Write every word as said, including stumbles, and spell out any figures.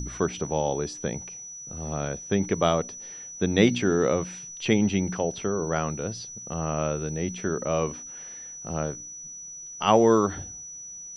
first of all, is think. Uh, think about the nature of changing culture around us, uh, the nature of uh, our